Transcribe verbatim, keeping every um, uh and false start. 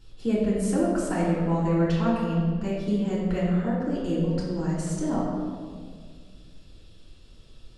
He had been so excited while they were talking that he had been hardly able to lie still.